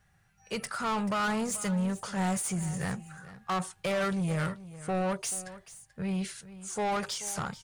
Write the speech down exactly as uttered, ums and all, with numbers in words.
It combines the new classicism of earlier works with folk song.